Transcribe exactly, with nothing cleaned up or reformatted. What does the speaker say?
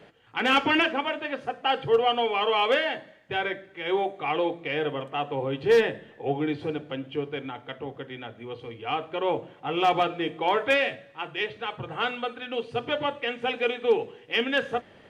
અને આપણને ખબર છે કે સત્તા છોડવાનો વારો આવે ત્યારે કેવો કાળો કેર વર્તાતો હોય છે. ઓગણીસો ને પંચોતેર ના કટોકટીના દિવસો યાદ કરો. અલ્હાબાદની કોર્ટે આ દેશના પ્રધાનમંત્રીનું સભ્યપદ કેન્સલ કર્યું હતું. એમને